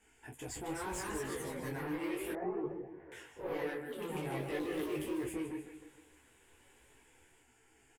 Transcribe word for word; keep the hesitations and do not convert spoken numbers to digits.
have just won Oscars or been nominated for Emmy, or, you know, they're making your favorite